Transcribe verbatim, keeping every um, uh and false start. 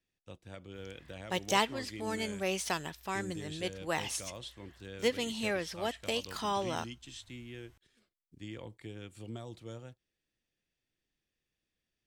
Dat hebben, daar hebben My dad was born in, and raised on a farm in, in the Midwest. Podcast, want, uh, Living here is what they call a... Die, uh, die ook uh, vermeld werden.